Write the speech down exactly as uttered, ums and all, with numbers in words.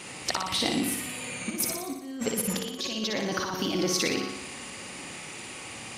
options. This bold move is a game changer in the coffee industry.